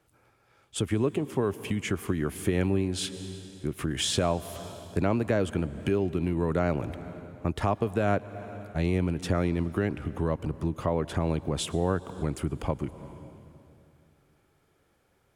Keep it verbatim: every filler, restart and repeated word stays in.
So if you're looking for a future for your families, for yourself, then I'm the guy who's going to build a new Rhode Island. On top of that, I am an Italian immigrant who grew up in a blue-collar town like West Warwick, went through the public